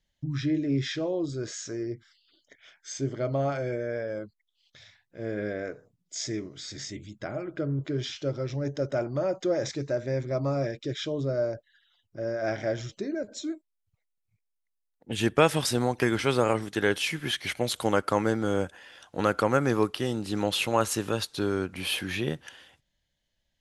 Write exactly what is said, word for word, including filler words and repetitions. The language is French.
bouger les choses, c'est c'est vraiment euh, euh, c'est c'est c'est vital, comme que je te rejoins totalement. Toi, est-ce que tu avais vraiment euh, quelque chose à, à à rajouter là-dessus? J'ai pas forcément quelque chose à rajouter là-dessus, puisque je pense qu'on a quand même, euh, on a quand même évoqué une dimension assez vaste euh, du sujet.